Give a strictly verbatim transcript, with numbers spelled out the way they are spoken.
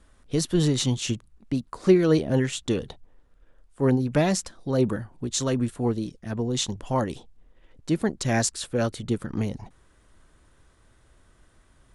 his position should be clearly understood. For in the vast labor which lay before the abolition party, different tasks fell to different men.